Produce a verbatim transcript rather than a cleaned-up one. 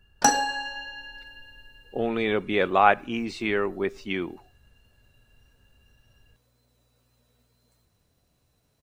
Only it'll be a lot easier with you.